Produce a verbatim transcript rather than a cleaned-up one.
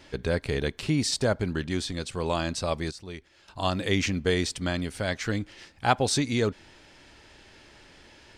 a decade, a key step in reducing its reliance, obviously, on Asian-based manufacturing. Apple C E O